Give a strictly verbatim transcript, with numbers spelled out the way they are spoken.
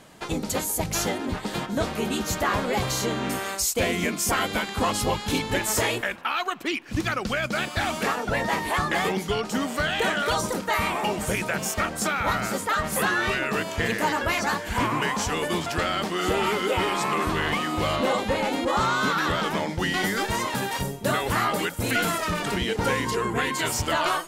intersection, look in each direction. Stay inside that crosswalk, keep it safe. And I repeat, you gotta wear that helmet. Gotta wear that helmet. And don't go too fast. Don't go too fast. Obey that stop sign. Watch the stop sign. Wear a cap. You gotta wear a cap. Make sure those drivers yeah, yeah. know where you are. Know where you are. When you're riding on wheels, know, know how, how it feels to be a danger ranger star.